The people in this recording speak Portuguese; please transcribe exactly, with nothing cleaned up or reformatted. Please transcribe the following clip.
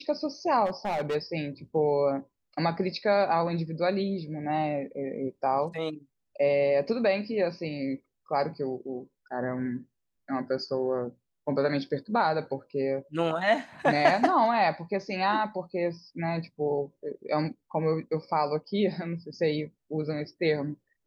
crítica social, sabe? Assim, tipo, é uma crítica ao individualismo, né? E, e tal. Sim. É, tudo bem que, assim, claro que o, o cara é, um, é uma pessoa completamente perturbada, porque... Não é? Né? Não, é, porque assim, ah, porque, né, tipo, é um, como eu, eu falo aqui, eu não sei se aí usam esse termo,